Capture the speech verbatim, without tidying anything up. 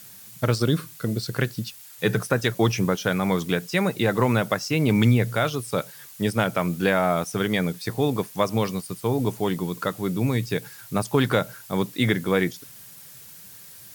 разрыв как бы сократить. Это, кстати, очень большая, на мой взгляд, тема и огромное опасение, мне кажется, не знаю, там для современных психологов, возможно, социологов. Ольга, вот как вы думаете, насколько, вот Игорь говорит, что